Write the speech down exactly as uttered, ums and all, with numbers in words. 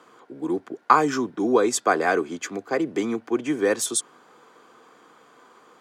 O grupo ajudou a espalhar o ritmo caribenho por diversos